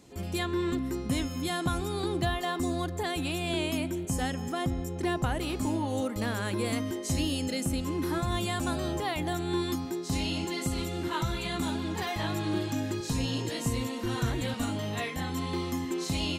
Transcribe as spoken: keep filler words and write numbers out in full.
नित्यं दिव्यमङ्गलमूर्तये सर्वत्र परिपूर्णाय श्रीनृसिंहाय मङ्गलम् श्रीनृसिंहाय मङ्गलम् श्रीनृसिंहाय मङ्गलम् श्री